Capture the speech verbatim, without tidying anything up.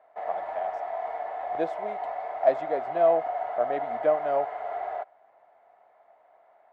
podcast. This week, as you guys know, or maybe you don't know,